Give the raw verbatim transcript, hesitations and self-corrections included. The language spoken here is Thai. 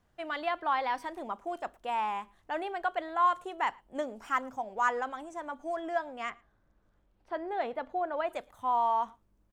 มาเรียบร้อยแล้วฉันถึงมาพูดกับแกแล้วนี่มันก็เป็นรอบที่แบบหนึ่งพันของวันแล้วมั้งที่ฉันมาพูดเรื่องเนี้ยฉันเหนื่อยที่จะพูดนะเว้ยเจ็บคอ